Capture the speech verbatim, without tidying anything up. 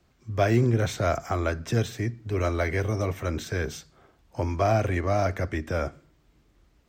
Va ingressar en l'exèrcit durant la Guerra del Francès, on va arribar a capità.